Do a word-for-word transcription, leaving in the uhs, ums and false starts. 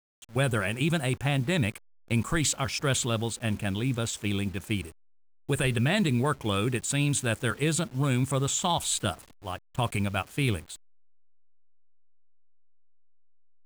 weather, and even a pandemic increase our stress levels and can leave us feeling defeated. With a demanding workload, it seems that there isn't room for the soft stuff, like talking about feelings.